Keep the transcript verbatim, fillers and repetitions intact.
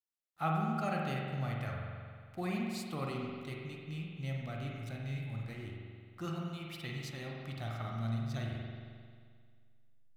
आबुं karate कुमाइटआव, point स्क'रिं टेकनिकनि नेमबादि नुजानायनि अनगायै गोहोमनि फिथायनि सायाव बिथा खालामनानै जायो।